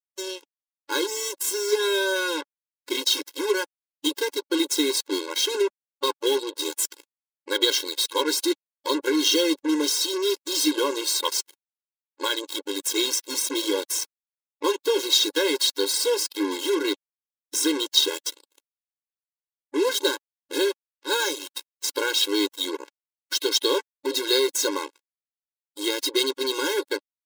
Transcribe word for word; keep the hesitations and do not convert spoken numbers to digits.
«Полиция!» — кричит Юра и катит полицейскую машину по полу детской. На бешеной скорости он проезжает мимо синей и зеленой соски. Маленький полицейский смеется. Он тоже считает, что соски у Юры замечательные. «Можно? Э, ай!» — спрашивает Юра. «Что-что?» — удивляется мама. «Я тебя не понимаю, как